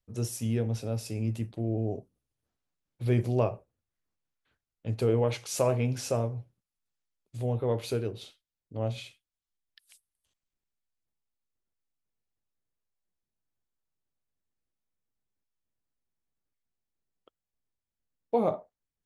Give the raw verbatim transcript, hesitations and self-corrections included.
da C I A, uma cena assim, e tipo, veio de lá. Então eu acho que se alguém sabe, vão acabar por ser eles. Não achas? Pá,